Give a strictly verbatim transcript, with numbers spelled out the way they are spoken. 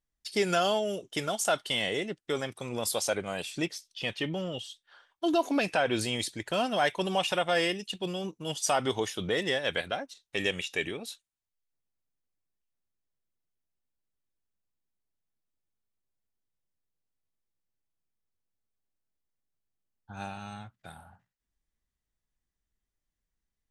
que não, que não sabe quem é ele, porque eu lembro quando lançou a série na Netflix, tinha tipo uns, uns documentáriozinhos explicando, aí quando mostrava ele, tipo, não, não sabe o rosto dele, é, é verdade? Ele é misterioso? Ah, tá.